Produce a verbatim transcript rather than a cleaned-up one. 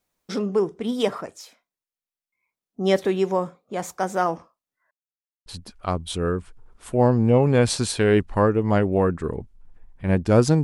должен был приехать. Нету его, я сказал. Observe, form no necessary part of my wardrobe, and a dozen